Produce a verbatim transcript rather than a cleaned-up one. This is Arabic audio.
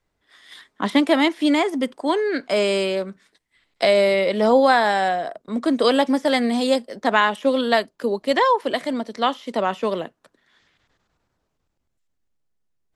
عشان كمان في ناس بتكون آآ آآ اللي هو ممكن تقول لك مثلًا إن هي تبع شغلك وكده، وفي الآخر ما تطلعش تبع شغلك.